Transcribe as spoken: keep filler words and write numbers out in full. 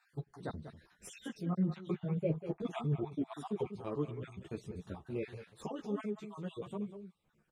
북부장, 서울중앙지검의 부부장 모두가 한국사로 임명됐습니다. 네, 서울중앙지검의 여성